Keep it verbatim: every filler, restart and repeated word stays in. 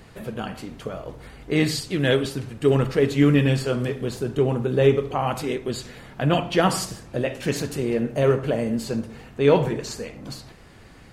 for nineteen twelve is, you know, it was the dawn of trades unionism, it was the dawn of the Labour Party, it was and not just electricity and aeroplanes and the obvious things.